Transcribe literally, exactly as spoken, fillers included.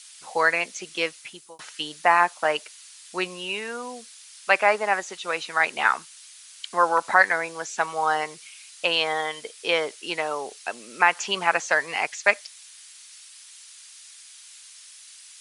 important to give people feedback. Like when you, like I even have a situation right now where we're partnering with someone and it, you know, my team had a certain expectation